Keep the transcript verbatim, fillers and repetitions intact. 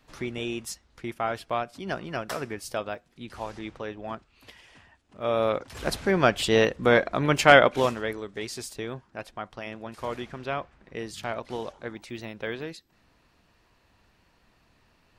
pre-nades, pre-fire spots. You know, you know, the other good stuff that you Call of Duty players want. Uh, that's pretty much it. But I'm gonna try to upload on a regular basis too. That's my plan when Call of Duty comes out. Is try to upload every Tuesday and Thursdays.